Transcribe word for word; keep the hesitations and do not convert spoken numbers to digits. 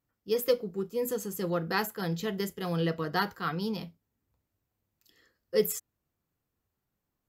Este cu putință să se vorbească în cer despre un lepădat ca mine? Îți